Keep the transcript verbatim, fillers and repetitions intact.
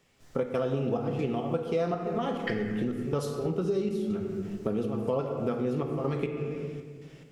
para aquela linguagem nova que é a matemática, né? Porque no fim das contas é isso, né? Da mesma forma, da mesma forma que